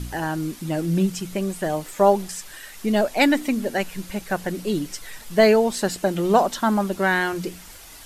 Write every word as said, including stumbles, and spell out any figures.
um, you know, meaty things. They'll frogs, you know, anything that they can pick up and eat. They also spend a lot of time on the ground,